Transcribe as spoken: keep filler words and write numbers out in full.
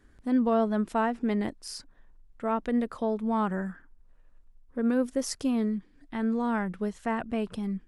Then boil them five minutes. Drop into cold water. Remove the skin and lard with fat bacon.